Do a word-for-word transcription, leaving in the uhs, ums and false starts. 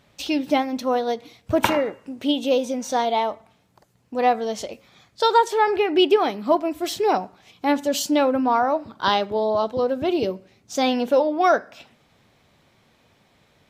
cubes down the toilet, put your P Js inside out, whatever they say. So that's what I'm going to be doing, hoping for snow. And if there's snow tomorrow, I will upload a video saying if it will work.